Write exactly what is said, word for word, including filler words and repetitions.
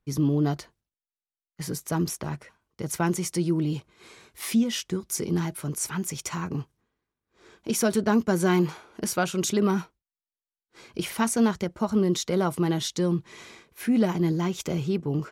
diesen Monat. Es ist Samstag, der zwanzigster Juli. Vier Stürze innerhalb von zwanzig Tagen. Ich sollte dankbar sein, es war schon schlimmer. Ich fasse nach der pochenden Stelle auf meiner Stirn, fühle eine leichte Erhebung.